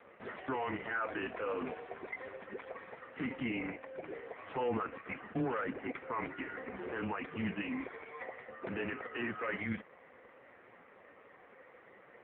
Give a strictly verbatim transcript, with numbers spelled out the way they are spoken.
strong habit of taking tall nuts before I take pumpkin, and like using, and then if, if I use